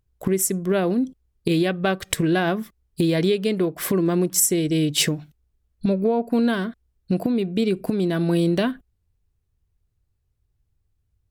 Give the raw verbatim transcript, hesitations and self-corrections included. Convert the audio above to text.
Chris Brown eya Back to Love eyali egenda okufuluma mu kiseera ekyo. Mu Gwokuna nkumi bbiri kkumi na mwenda